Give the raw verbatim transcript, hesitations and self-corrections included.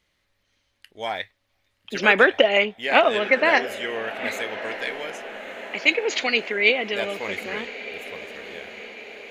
Why? It's my birthday. Yeah. Oh, look at that. That was your, can I say what birthday it was? I think it was twenty-three. I did That's a little quick math. That's twenty-three, yeah.